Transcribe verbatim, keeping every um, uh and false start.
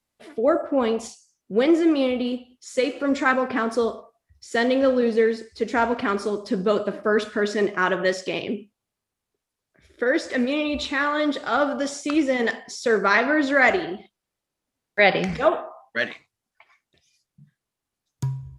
four points, wins immunity, safe from tribal council, sending the losers to tribal council to vote the first person out of this game. First immunity challenge of the season. Survivors ready? Ready. Go. Ready.